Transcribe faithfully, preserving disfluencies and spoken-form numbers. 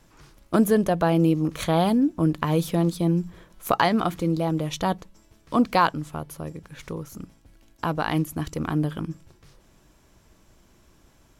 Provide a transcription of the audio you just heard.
und sind dabei neben Krähen und Eichhörnchen vor allem auf den Lärm der Stadt und Gartenfahrzeuge gestoßen. Aber eins nach dem anderen.